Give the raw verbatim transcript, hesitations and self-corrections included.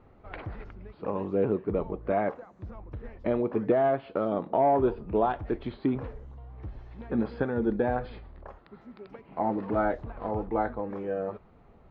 So they hook it up with that. And with the dash, um, all this black that you see in the center of the dash, all the black, all the black on the uh,